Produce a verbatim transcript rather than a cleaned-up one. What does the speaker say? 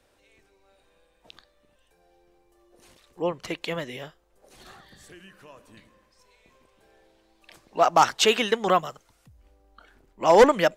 Oğlum tek yemedi ya. La bak çekildim vuramadım. La oğlum ya.